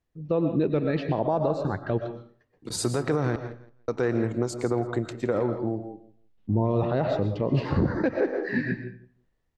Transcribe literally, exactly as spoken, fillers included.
نفضل نقدر نعيش مع بعض اصلا على الكوكب. بس ده كده هيبقى ان الناس كده ممكن كتير قوي تموت. ما هو ده هيحصل ان شاء الله.